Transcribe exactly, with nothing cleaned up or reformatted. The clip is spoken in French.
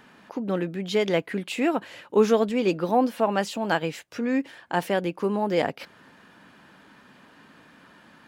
coupe dans le budget de la culture. Aujourd'hui, les grandes formations n'arrivent plus à faire des commandes et à créer